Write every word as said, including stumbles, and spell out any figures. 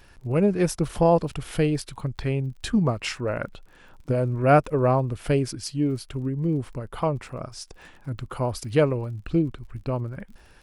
When it is the fault of the face to contain too much red, then red around the face is used to remove by contrast and to cause the yellow and blue to predominate.